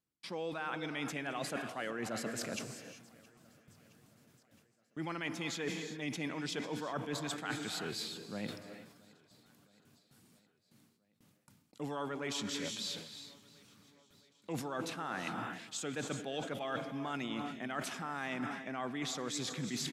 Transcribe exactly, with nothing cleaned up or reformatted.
Control that. I'm going to maintain that. I'll set the priorities. I'll set the schedule. We want to maintain, maintain ownership over our business practices, right? Over our relationships, over our time, so that the bulk of our money and our time and our resources can be